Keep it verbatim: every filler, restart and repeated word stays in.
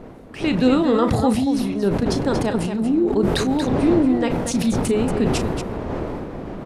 Tous les deux, on improvise une petite interview autour d'une activité que tu